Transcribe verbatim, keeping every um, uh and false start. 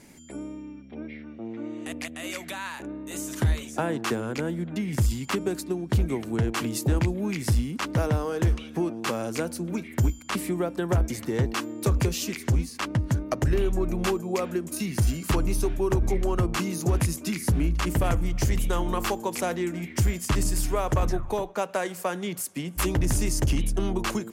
Hey, yo, God, this is crazy. I done, are you dizzy? Quebec's no king of where, please tell me wheezy. Tala wale, put bars, that's weak, weak. If you rap, then rap is dead. Talk your shit, whiz. I blame Modu Modu, I blame T Z. For this Oporoko wanna bees, what is this, me? If I retreat, now when I fuck up, so they retreat. This is rap, I go call Kata if I need speed. Think this is kit, mm, but quick.